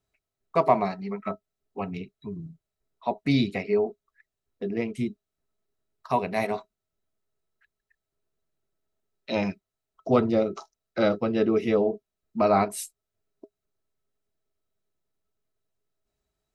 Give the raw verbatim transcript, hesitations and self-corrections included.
ก็ประมาณนี้มันครับวันนี้อืมฮอปปี้กับเฮลเป็นเรื่องที่เข้ากันได้เนาะเออควรจะเออควรจะดูเฮลบาลานซ์